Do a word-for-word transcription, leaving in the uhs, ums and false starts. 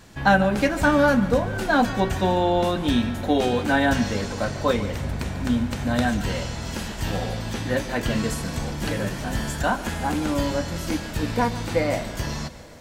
あの池田さんはどんなことにこう悩んでとか声に悩んでこう体験レッスンを受けられたんですか？あの私歌って